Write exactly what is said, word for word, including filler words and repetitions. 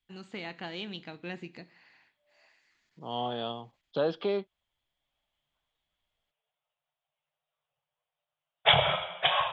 no sé, académica o clásica. No, ya. ¿Sabes qué?